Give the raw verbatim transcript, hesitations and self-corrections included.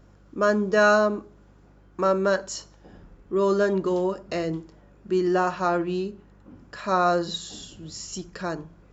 Mardan Mamat, Roland Goh and Bilahari Kausikan.